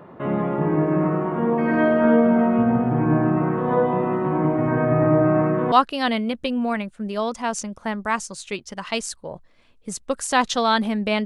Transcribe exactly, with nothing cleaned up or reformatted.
Walking on a nipping morning from the old house in Clanbrassil Street to the high school, his book satchel on him, band